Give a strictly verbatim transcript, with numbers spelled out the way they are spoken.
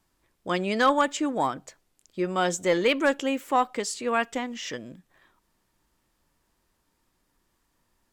When you know what you want, you must deliberately focus your attention